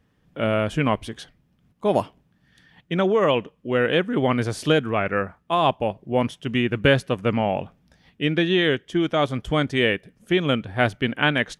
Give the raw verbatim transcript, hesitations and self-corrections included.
Öö, synopsiksi. Kova. In a world where everyone is a sled rider, Aapo wants to be the best of them all. In the year two thousand twenty-eight, Finland has been annexed